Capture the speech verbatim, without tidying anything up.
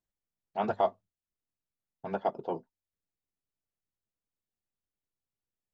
عندك حق. عندك حق طبعا.